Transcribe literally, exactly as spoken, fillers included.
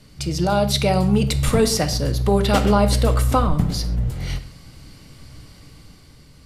'Tis large-scale meat processors bought up livestock farms.